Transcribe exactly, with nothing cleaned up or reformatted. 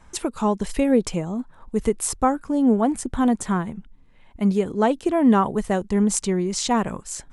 recall the fairy tale with its sparkling once upon a time, and yet like it or not without their mysterious shadows.